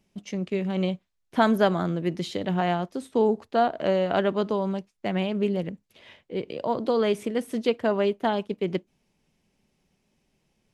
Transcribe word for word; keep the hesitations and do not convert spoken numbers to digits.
Çünkü hani tam zamanlı bir dışarı hayatı. Soğukta e, arabada olmak istemeyebilirim. E, o dolayısıyla sıcak havayı takip edip